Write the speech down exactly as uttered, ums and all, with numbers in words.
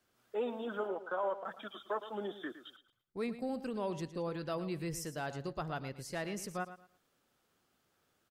em nível local a partir dos próprios municípios. O encontro no auditório da Universidade do Parlamento Cearense vai...